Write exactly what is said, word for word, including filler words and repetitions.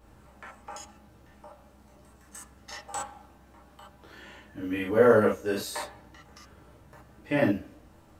And beware of this pin.